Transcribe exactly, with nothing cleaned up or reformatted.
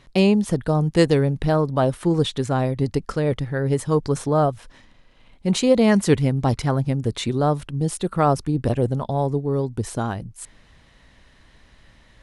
Ames had gone thither impelled by a foolish desire to declare to her his hopeless love, and she had answered him by telling him that she loved Mister Crosby better than all the world besides.